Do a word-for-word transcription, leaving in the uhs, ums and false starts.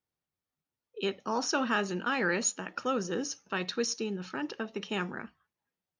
It also has an iris that closes by twisting the front of the camera.